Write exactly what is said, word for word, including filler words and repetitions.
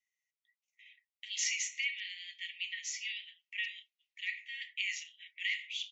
El sistema de determinació del preu del contracte és el de preus.